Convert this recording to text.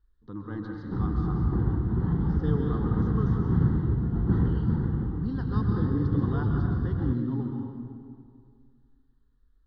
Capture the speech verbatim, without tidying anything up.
Rangersin kanssa. Seuraava kysymys. Millä kapteenilistolla lähtisit Pekingin olympialaisiin?